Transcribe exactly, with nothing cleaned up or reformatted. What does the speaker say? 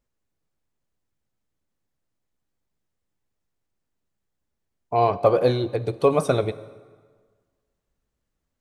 اه طب ال- الدكتور مثلا لما بي...